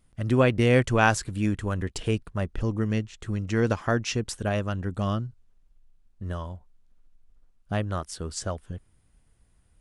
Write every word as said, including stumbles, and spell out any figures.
And do I dare to ask of you to undertake my pilgrimage, to endure the hardships that I have undergone? No, I am not so selfish.